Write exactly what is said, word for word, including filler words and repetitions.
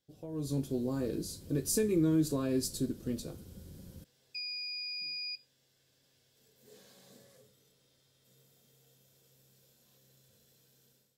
horizontal layers, and it's sending those layers to the printer.